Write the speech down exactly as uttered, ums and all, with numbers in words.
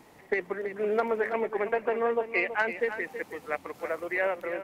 Este, nada más déjame comentar, Arnoldo, que antes este, pues, la Procuraduría a través